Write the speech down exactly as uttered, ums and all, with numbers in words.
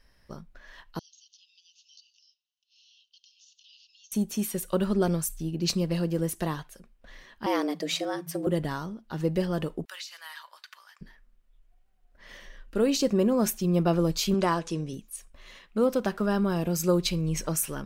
Cící se s odhodlaností, když mě vyhodili z práce. A já netušila, co bude dál a vyběhla do upršeného odpoledne. Projíždět minulostí mě bavilo čím dál tím víc. Bylo to takové moje rozloučení s oslem.